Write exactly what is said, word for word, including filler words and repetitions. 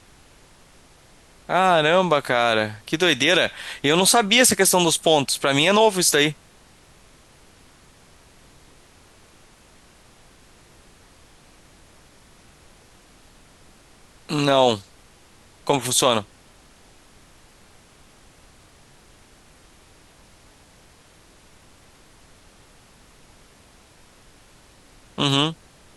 Caramba, cara, que doideira. E eu não sabia essa questão dos pontos. Pra mim é novo isso daí. Não. Como funciona? Uhum.